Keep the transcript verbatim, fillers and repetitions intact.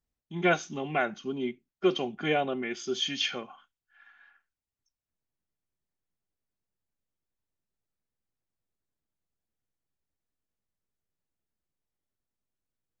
应该是能满足你各种各样的美食需求。